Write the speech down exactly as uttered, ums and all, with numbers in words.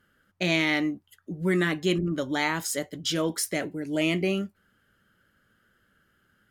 and we're not getting the laughs at the jokes that we're landing.